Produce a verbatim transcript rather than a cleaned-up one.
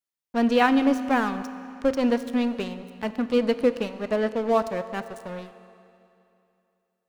When the onion is browned, put in the string beans and complete the cooking with a little water if necessary.